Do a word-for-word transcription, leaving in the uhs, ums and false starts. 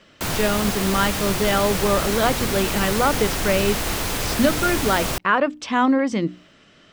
Jones and Michael Dell were allegedly, and I love this phrase, snookered like out-of-towners in